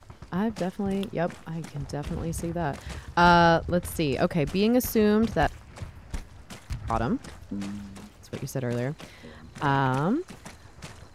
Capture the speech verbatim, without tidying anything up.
I've definitely, yep, I can definitely see that. Uh, let's see. Okay, being assumed that bottom. That's what you said earlier. Um,